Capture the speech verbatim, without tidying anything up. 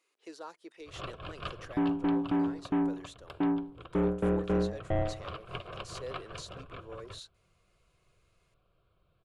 His occupation at length attracted the roving eyes of Featherstone, who pulled forth his head from his hammock and said in a sleepy voice,